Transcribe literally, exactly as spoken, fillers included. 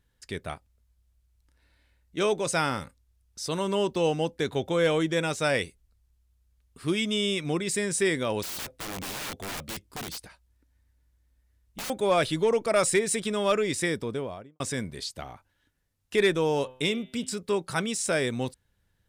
つけた。陽子さん、そのノートを持ってここへおいでなさい。不意に森先生がおっしゃったので陽子はびっくりした。陽子は日頃から成績の悪い生徒ではありませんでした。けれど鉛筆と紙さえ持つ